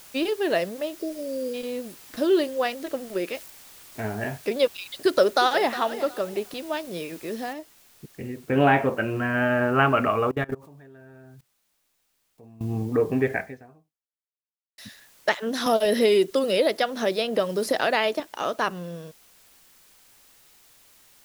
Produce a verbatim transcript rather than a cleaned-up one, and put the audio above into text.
Biết với lại mấy cái thứ liên quan tới công việc ấy. À thế à? Kiểu như cứ tự tới à, không có cần đi kiếm quá nhiều kiểu thế. Cái tương lai của Tịnh uh, làm ở đó lâu dài đúng không, hay là cùng đổi công việc khác hay sao? Tạm thời thì tôi nghĩ là trong thời gian gần tôi sẽ ở đây chắc ở tầm